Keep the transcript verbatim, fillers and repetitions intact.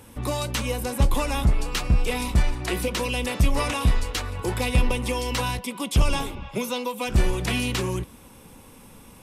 God years as a collar, yeah. If you pull in at the roller, ukayamba njomba tikuchola, muzango va dodi dodi.